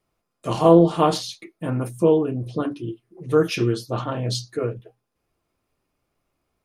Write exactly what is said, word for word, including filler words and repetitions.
The hull husk and the full in plenty, virtue is the highest good.